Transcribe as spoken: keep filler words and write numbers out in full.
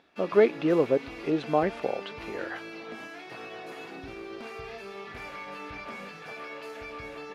A great deal of it is my fault, dear.